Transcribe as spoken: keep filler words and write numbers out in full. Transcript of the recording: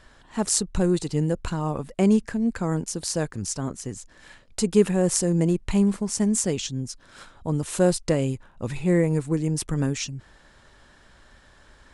have supposed it in the power of any concurrence of circumstances to give her so many painful sensations on the first day of hearing of William's promotion.